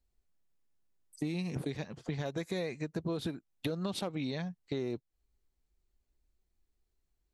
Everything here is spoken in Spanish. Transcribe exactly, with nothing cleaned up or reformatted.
Sí, fija- fíjate que, ¿qué te puedo decir? Yo no sabía que